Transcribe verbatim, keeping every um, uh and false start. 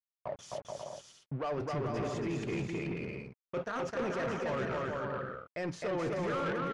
relatively speaking. But that's going to get harder. And so if you're